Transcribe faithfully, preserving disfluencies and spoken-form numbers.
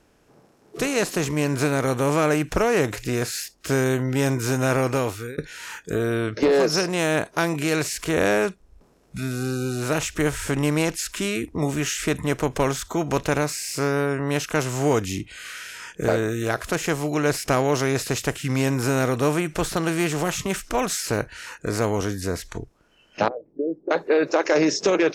Ty jesteś międzynarodowy, ale i projekt jest międzynarodowy. Pochodzenie angielskie, zaśpiew niemiecki, mówisz świetnie po polsku, bo teraz mieszkasz w Łodzi. Tak. Jak to się w ogóle stało, że jesteś taki międzynarodowy i postanowiłeś właśnie w Polsce założyć zespół? Tak, tak taka historia